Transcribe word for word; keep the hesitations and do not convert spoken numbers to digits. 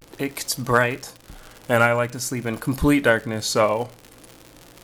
it's bright, and I like to sleep in complete darkness, so